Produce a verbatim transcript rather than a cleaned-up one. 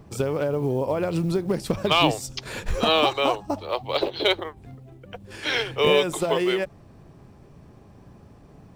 Era boa. Olha, ajuda-nos a como é que tu faz não. isso. Não, não. Essa aí é...